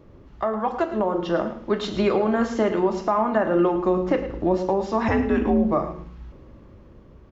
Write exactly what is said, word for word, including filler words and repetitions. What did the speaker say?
A rocket launcher, which the owner said was found at a local tip, was also handed over.